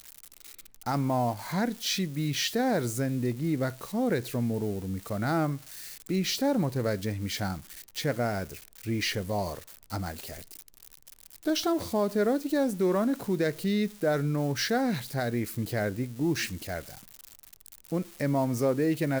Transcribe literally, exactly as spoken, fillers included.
اما هرچی بیشتر زندگی و کارت رو مرور میکنم بیشتر متوجه میشم چقدر ریشه‌وار عمل کردی. داشتم خاطراتی که از دوران کودکی در نوشهر تعریف میکردی گوش میکردم. اون امامزاده‌ای که